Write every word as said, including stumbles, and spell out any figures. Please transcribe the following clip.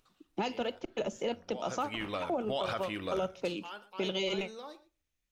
هل طريقة الأسئلة بتبقى What have صح you learned? ولا What have you غلط learned? في ال- في I, I, I الغالب؟ like